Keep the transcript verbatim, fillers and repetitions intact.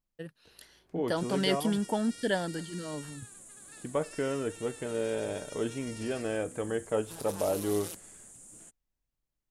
Pô, que Então tô meio que me legal. encontrando de novo. Que bacana, que bacana. É, hoje em dia, né, até o mercado de trabalho